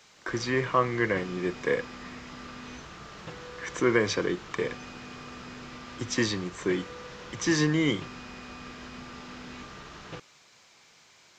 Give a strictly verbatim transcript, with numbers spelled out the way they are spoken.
くじはんぐらいに出て普通電車で行っていちじに着いいちじに